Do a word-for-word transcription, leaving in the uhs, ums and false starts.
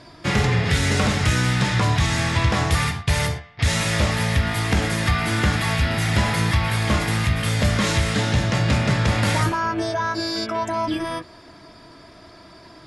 たまにはいいこと言う。